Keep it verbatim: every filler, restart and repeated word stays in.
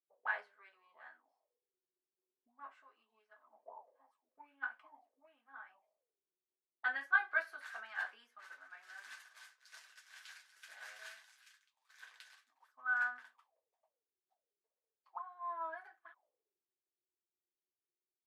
That is really, really dense. I'm not sure what you'd use that one for. That's really nice. Again, it's really nice. And there's no bristles coming out of these ones at the moment. So, next one. Oh, look at that.